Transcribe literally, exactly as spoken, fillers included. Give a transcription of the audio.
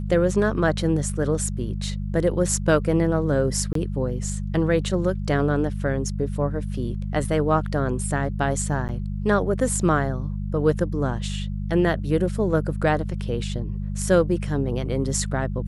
There was not much in this little speech, but it was spoken in a low, sweet voice, and Rachel looked down on the ferns before her feet as they walked on side by side, not with a smile, but with a blush, and that beautiful look of gratification, so becoming and indescribable.